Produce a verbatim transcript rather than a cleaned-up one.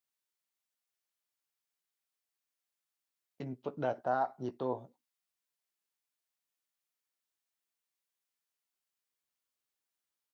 Input data gitu?